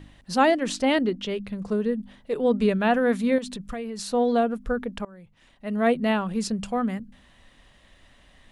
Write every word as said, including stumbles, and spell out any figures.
As I understand it, Jake concluded, it will be a matter of years to pray his soul out of purgatory, and right now he's in torment.